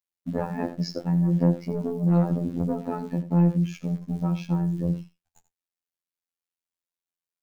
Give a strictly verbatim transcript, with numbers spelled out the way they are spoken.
Daher ist eine Datierung nach dem Übergang der beiden Stufen wahrscheinlich.